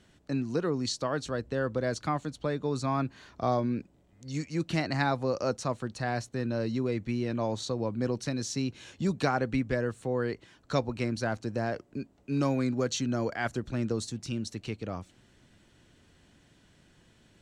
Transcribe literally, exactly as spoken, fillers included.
and literally starts right there. But as conference play goes on, um, you you can't have a, a tougher task than uh, U A B and also uh, Middle Tennessee. You got to be better for it a couple games after that, n- knowing what you know after playing those two teams to kick it off.